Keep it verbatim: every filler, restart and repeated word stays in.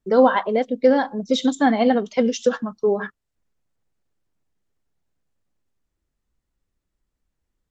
جو عائلات وكده، مفيش مثلا عيلة ما بتحبش تروح مطروح.